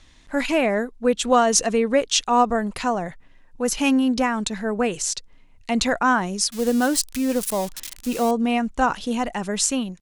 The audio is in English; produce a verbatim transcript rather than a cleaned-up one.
Her hair, which was of a rich auburn color, was hanging down to her waist, and her eyes were the most beautiful the old man thought he had ever seen.